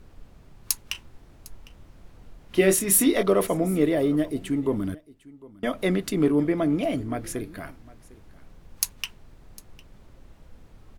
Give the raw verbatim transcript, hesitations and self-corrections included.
K I C C e gorofa mong'ere ahinya e chuny boma na emitime rombe mang'eny mag sirikal.